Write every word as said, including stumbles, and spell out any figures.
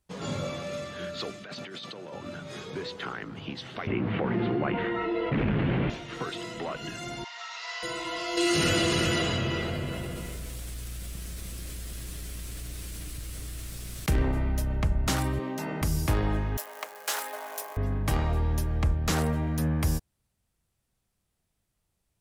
Sylvester Stallone. This time, he's fighting for his life. First Blood.